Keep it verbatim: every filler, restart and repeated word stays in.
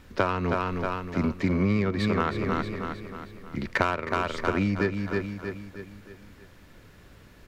Tano, tano, tintinnio di sonagli, il carro stride,